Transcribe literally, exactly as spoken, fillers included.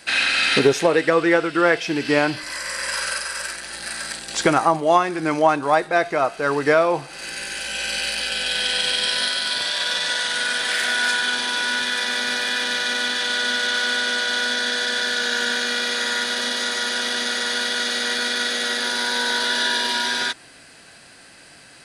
We'll just let it go the other direction again. It's going to unwind and then wind right back up. There we go.